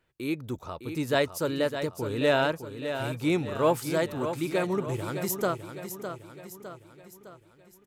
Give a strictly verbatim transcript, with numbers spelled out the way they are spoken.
एक दुखापती जायत चल्ल्यात तें पळयल्यार ही गेम रफ जायत वतली काय म्हूण भिरांत दिसता.